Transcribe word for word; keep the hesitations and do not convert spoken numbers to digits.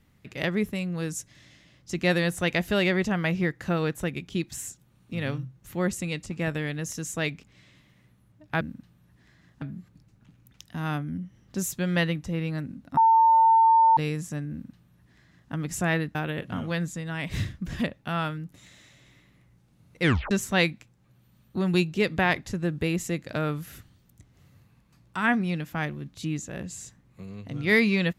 Like everything was together. It's like I feel like every time I hear Co, it's like it keeps, you know, mm-hmm. forcing it together, and it's just like I'm, I'm um just been meditating on, on days, and I'm excited about it yeah. on Wednesday night. But um it's just like when we get back to the basic of I'm unified with Jesus mm-hmm. and you're unified